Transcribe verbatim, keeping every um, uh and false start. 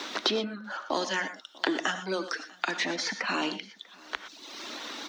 Dim oedd ar yn amlwg ar draws y cae.